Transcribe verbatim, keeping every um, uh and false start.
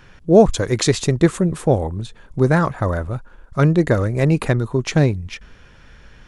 Water exists in different forms without, however, undergoing any chemical change.